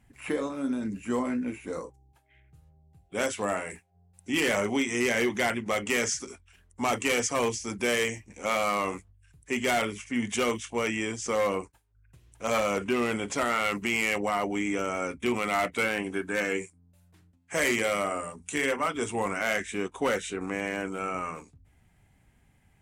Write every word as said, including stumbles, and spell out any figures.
chilling and enjoying the show. That's right. Yeah, we yeah, we got my guest my guest host today. Um, he got a few jokes for you, so uh, during the time being while we uh doing our thing today. Hey, uh, Kev, I just want to ask you a question, man. Um,